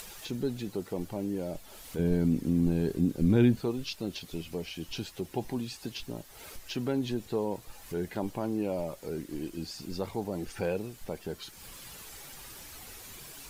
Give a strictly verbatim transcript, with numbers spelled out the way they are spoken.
Czy będzie to kampania merytoryczna, czy też właśnie czysto populistyczna, czy będzie to kampania zachowań fair, tak jak